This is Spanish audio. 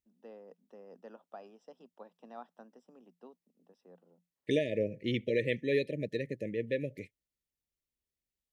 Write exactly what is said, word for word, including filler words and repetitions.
de, de, de los países y pues tiene bastante similitud, es decir, Claro, y por ejemplo hay otras materias que también vemos que